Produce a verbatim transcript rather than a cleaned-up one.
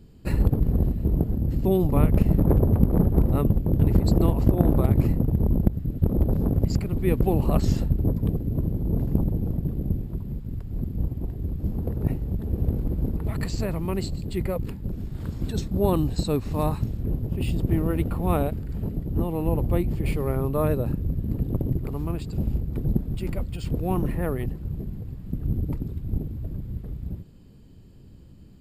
thornback, um, and if it's not a thornback, it's going to be a bullhuss. Like I said, I managed to jig up just one so far. Fishing's been really quiet, not a lot of bait fish around either, and I managed to jig up just one herring.